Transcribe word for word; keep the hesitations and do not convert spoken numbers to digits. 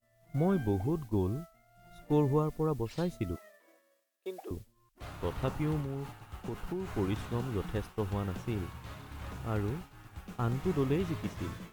মই বহুত goal score হোৱাৰ পৰা বচাইছিলোঁ, কিন্তু তথাপিও মোৰ কঠোৰ পৰিশ্ৰম যথেষ্ট হোৱা নাছিল আৰু আনটো দলেই জিকিছিল।